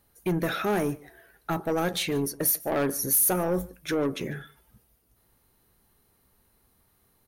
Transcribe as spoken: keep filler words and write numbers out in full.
In the high Appalachians as far as south Georgia.